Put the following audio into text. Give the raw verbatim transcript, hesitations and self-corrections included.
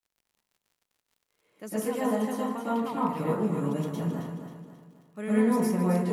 Jag tycker att det var oroväckande. Har du någonsin varit